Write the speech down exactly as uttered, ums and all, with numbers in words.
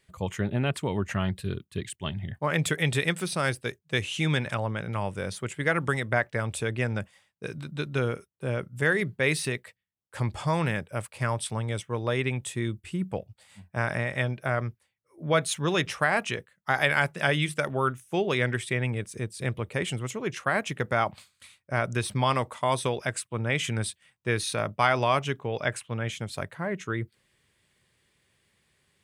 culture. And that's what we're trying to to explain here. Well, and to, and to emphasize the, the human element in all this, which we got to bring it back down to, again, the the, the the the very basic component of counseling is relating to people. Uh, and um, what's really tragic, I, I, I use that word fully, understanding its its implications. What's really tragic about uh, this monocausal explanation, this, this uh, biological explanation of psychiatry,